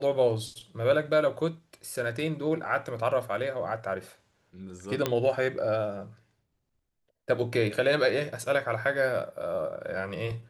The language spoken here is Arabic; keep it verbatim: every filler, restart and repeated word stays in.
الموضوع باظ. ما بالك بقى لو كنت السنتين دول قعدت متعرف عليها وقعدت عارفها، كده بالظبط. الموضوع هيبقى. طب اوكي، خلينا بقى ايه اسالك على حاجه، آه يعني ايه،